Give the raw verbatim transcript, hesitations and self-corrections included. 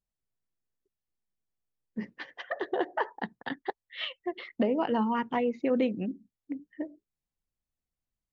Đấy gọi là hoa tay siêu đỉnh.